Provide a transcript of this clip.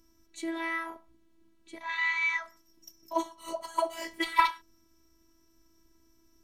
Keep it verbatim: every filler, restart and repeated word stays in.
Chill out. Chill out. Oh, oh, oh.